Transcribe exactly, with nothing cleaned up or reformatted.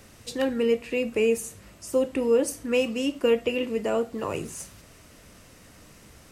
military base, so tours may be curtailed without noise.